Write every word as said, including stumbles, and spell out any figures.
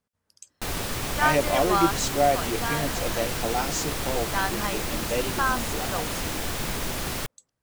I have already described the appearance of that colossal bulk with the embedded in the ground.